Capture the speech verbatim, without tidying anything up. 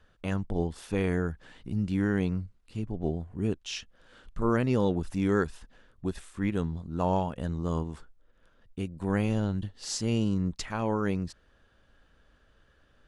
ample, fair, enduring, capable, rich, perennial with the earth, with freedom, law, and love. A grand, sane, towering